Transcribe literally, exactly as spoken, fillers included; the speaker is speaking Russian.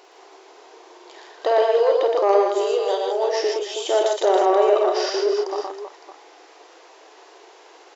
Тойота калдина ноль шестьдесят вторая ошибка.